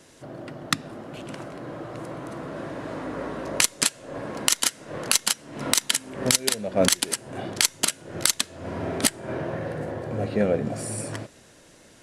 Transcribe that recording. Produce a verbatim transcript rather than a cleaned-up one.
のような感じで巻き上がります。